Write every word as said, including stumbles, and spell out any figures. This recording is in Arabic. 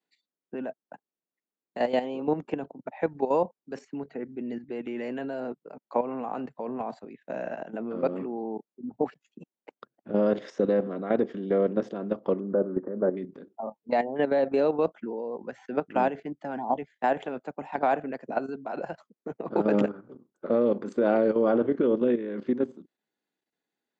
لأ. آآ يعني ممكن أكون باحبه آه، بس مُتعب بالنسبة لي، لإن أنا القولون عندي قولون عصبي، فلمّا آه. باكله بيموتني. آه، ألف سلامة، أنا عارف ال الناس اللي عندها القولون ده بيتعبها جدًا. آه، يعني أنا ب ب آه باكله آه، بس باكله إمم. عارف أنت وأنا عارف عارف لمّا بتاكل حاجة وعارف إنّك هتعذّب بعدها هو ده. آه، آه، بس ع هو على فكرة والله في ناس